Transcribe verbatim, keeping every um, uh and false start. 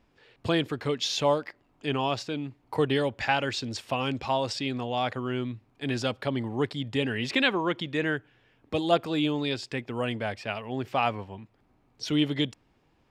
Playing for Coach Sark in Austin, Cordero Patterson's fine policy in the locker room, and his upcoming rookie dinner. He's going to have a rookie dinner, but luckily he only has to take the running backs out, only five of them. So we have a good